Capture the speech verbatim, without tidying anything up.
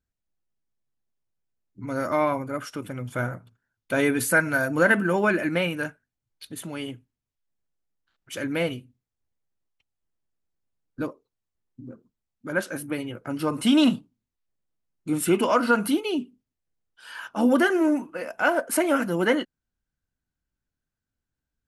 ما اه ما دربش توتنهام فعلا. طيب استنى، المدرب اللي هو الالماني ده اسمه ايه؟ مش الماني. لا، بلاش اسباني، ارجنتيني. جنسيته ارجنتيني. هو ده الم... آه ثانيه واحده، هو ده